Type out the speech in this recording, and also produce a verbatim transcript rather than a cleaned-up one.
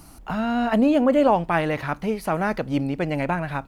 อ่าอันนี้ยังไม่ได้ลองไปเลยครับที่ซาวน่ากับยิมนี้เป็นยังไงบ้างนะครับ